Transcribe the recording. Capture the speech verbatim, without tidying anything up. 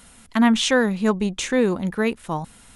And I'm sure he'll be true and grateful.